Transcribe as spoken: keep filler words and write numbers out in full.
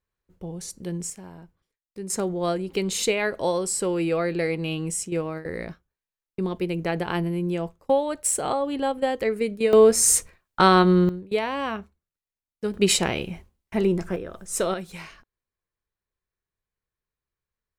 post dun sa dun sa wall. You can share also your learnings, your yung mga pinagdadaanan ninyo, quotes. Oh, we love that. Or videos. Um, yeah. Don't be shy. Halina kayo. So, yeah.